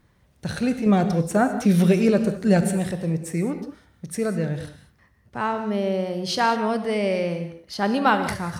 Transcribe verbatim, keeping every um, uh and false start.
תחליטי מה את רוצה, תבראי לעצמך את המציאות, וצאי לדרך. פעם אישה מאוד, שאני מעריכה,